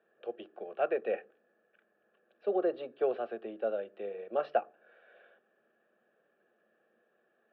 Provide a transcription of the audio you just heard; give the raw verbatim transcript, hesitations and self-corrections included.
トピックを立てて、そこで実況させていただいてました。